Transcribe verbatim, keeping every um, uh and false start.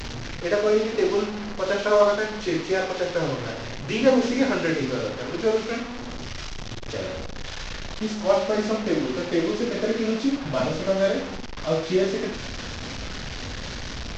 এটা কই যে টেবিল পঞ্চাশ টাকা वाला চেয়ার পঞ্চাশ টাকা वाला डी का उसी के हंड्रेड ही कर रखा है which is friend चलो इस कॉस्ट प्राइस ऑफ टेबल तो टेबल से बेहतर की होची बारह सौ टका रे और चेयर से